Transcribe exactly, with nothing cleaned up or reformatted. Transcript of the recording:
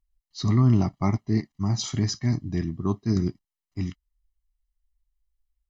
Solo en la parte más fresca del brote el